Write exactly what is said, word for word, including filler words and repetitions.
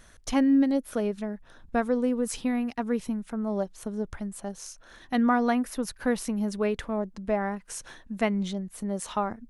Ten minutes later, Beverly was hearing everything from the lips of the princess, and Marlanx was cursing his way toward the barracks, vengeance in his heart.